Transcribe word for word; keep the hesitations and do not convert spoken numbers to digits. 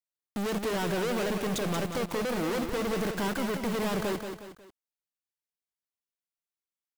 இயற்கையாகவே வளர்க்கின்ற மரத்தை கூட ரோடு போடுவதற்காக வெட்டுகிறார்கள்.